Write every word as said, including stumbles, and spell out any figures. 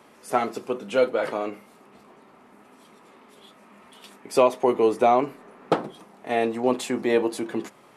It's time to put the jug back on. Exhaust port goes down, and you want to be able to comp